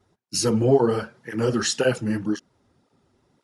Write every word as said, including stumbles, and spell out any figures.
Zamora and other staff members